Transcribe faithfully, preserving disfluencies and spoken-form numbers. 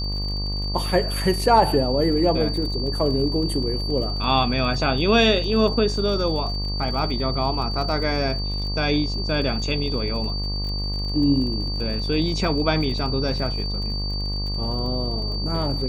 哦，还还下雪，我以为要不然就只能靠人工去维护了。啊，没有啊，下，因为因为惠斯勒的网海拔比较高嘛，它大概在一在两千米左右嘛。嗯，对，所以一千五百米以上都在下雪。昨天。哦，那这